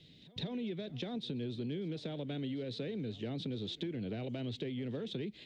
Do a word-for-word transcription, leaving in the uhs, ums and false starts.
Tony Yvette Johnson is the new Miss Alabama U S A. Miz Johnson is a student at Alabama State University.